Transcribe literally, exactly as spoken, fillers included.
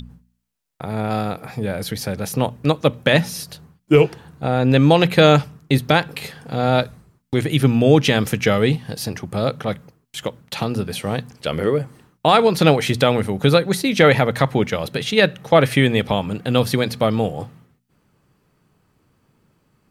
Uh, yeah, as we said, that's not, not the best. Nope. Uh, and then Monica is back uh, with even more jam for Joey at Central Perk. Like, she's got tons of this, right? Jam everywhere. I want to know what she's done with it all, because like, we see Joey have a couple of jars, but she had quite a few in the apartment and obviously went to buy more.